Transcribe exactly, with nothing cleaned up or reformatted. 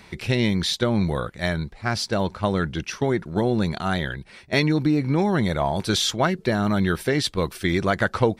decaying stonework, and pastel-colored Detroit rolling iron, and you'll be ignoring it all to swipe down on your Facebook feed like a coke